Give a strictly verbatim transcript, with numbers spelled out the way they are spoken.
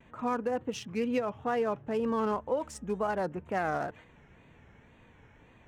کارده پشگیری خواه یا پیمان اوکس دوباره دکر